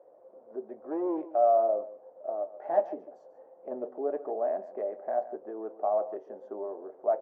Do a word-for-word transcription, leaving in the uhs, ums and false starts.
the degree of uh, patchiness in the political landscape has to do with politicians who are reflecting